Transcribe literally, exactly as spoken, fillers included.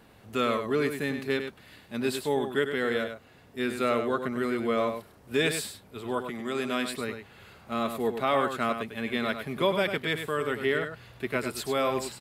The really thin tip and this forward grip area is uh, working really well. This is working really nicely uh, for power chopping. And again, I can go back a bit further here because it swells